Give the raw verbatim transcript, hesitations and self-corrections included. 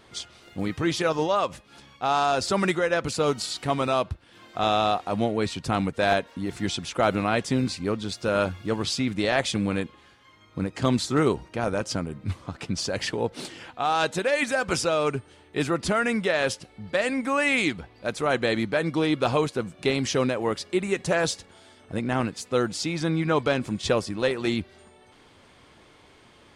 And we appreciate all the love. Uh, so many great episodes coming up. Uh, I won't waste your time with that. If you're subscribed on iTunes, you'll just uh, you'll receive the action when it when it comes through. God, that sounded fucking sexual. Uh, today's episode is returning guest Ben Gleib. That's right, baby. Ben Gleib, the host of Game Show Network's Idiot Test. I think now in its third season. You know Ben from Chelsea Lately.